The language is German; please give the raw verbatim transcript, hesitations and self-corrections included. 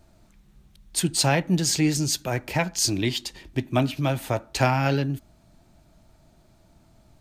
Zu Zeiten des Lesens bei Kerzenlicht mit manchmal fatalen